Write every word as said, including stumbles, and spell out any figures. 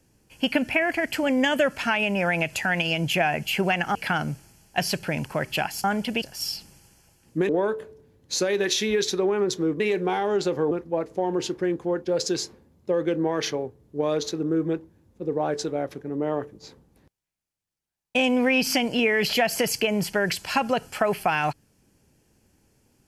He compared her to another pioneering attorney and judge who went on to become a Supreme Court justice. On to be this. Men work say that she is to the women's movement. The admirers of her, what former Supreme Court Justice Thurgood Marshall was to the movement for the rights of African Americans. In recent years, Justice Ginsburg's public profile